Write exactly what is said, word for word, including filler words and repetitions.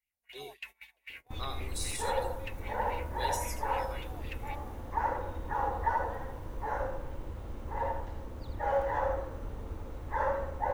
Et ah, au sud-ouest, ouais.